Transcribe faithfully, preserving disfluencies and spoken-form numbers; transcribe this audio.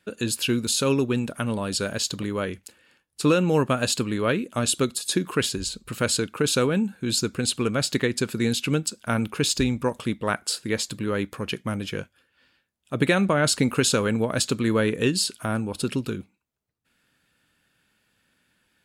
is through the Solar Wind Analyzer S W A. To learn more about S W A, I spoke to two Chris's, Professor Chris Owen, who's the principal investigator for the instrument, and Christine Brockley-Blatt, the S W A project manager. I began by asking Chris Owen what S W A is and what it'll do.